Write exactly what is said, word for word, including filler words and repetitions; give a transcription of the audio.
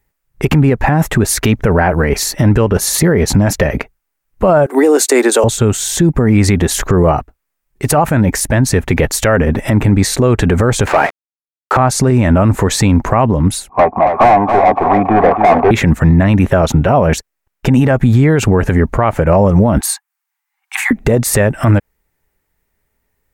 It can be a path to escape the rat race and build a serious nest egg. But real estate is also super easy to screw up. It's often expensive to get started and can be slow to diversify. Costly and unforeseen problems, like my friend who had to redo their foundation for ninety thousand dollars, can eat up years' worth of your profit all at once. If you're dead set on the